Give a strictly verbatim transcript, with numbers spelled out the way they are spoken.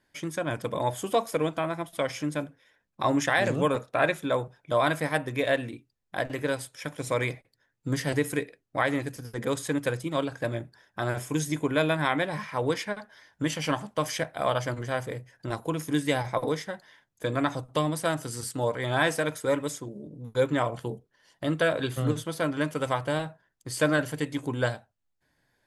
عشرين سنة هتبقى مبسوط أكتر وأنت عندك خمسة وعشرين سنة. أو مش عارف بالظبط. برضه، كنت عارف لو لو أنا في حد جه قال لي قال لي كده بشكل صريح مش هتفرق وعادي إنك أنت تتجوز سن تلاتين، أقول لك تمام. أنا الفلوس دي كلها اللي أنا هعملها هحوشها، مش عشان أحطها في شقة ولا عشان مش عارف إيه، أنا كل الفلوس دي هحوشها في إن أنا أحطها مثلا في استثمار. يعني أنا عايز أسألك سؤال بس وجاوبني على طول. أنت مم. الفلوس مثلا اللي أنت دفعتها السنة اللي فاتت دي كلها،